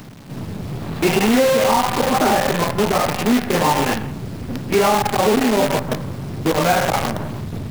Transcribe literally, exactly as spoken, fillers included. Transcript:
इसलिए कि आपको पता है कि मकबूजा कश्मीर के मामले में ईरान का वही नौबत जो अमेरिका का